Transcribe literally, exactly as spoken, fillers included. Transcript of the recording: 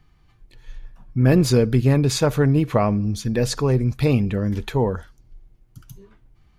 Menza began to suffer knee problems and escalating pain during the tour.